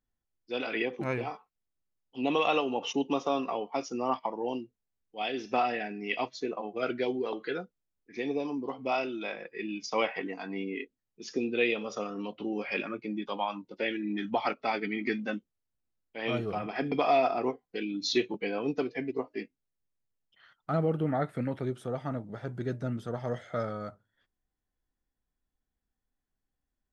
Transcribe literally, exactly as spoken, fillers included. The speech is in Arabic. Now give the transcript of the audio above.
زي الارياف ايوه. وبتاع. انما بقى لو مبسوط مثلا او حاسس ان انا حران وعايز بقى يعني افصل او غير جو او كده، بتلاقيني دايما بروح بقى ال- السواحل يعني. اسكندريه مثلا، مطروح، الاماكن دي طبعا انت فاهم ان البحر بتاعها جميل جدا. فاهم؟ ايوه. ايوه. فبحب بقى اروح في الصيف وكده. وانت بتحب تروح فين؟ انا برضو معاك في النقطه دي بصراحه، انا بحب جدا بصراحه اروح